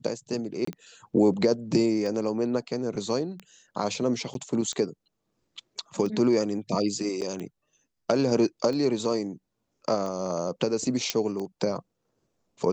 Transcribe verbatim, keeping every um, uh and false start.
انت عايز تعمل ايه، وبجد انا لو منك يعني ريزاين عشان انا مش هاخد فلوس كده. فقلت مم. له يعني انت عايز ايه يعني؟ قال لي هر... قال لي ريزاين. آه، ابتدى اسيب الشغل وبتاع.